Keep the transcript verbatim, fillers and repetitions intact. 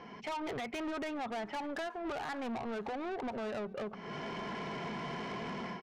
trong những cái team building hoặc là trong các bữa ăn thì mọi người cũng mọi người ở ở